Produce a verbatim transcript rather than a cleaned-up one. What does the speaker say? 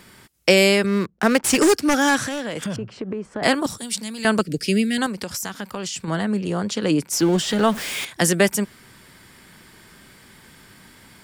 המציאות מראה אחרת, כי כשבישראל מוכרים שני מיליון בקבוקים ממנו, מתוך סך הכל שמונה מיליון של הייצור שלו, אז זה בעצם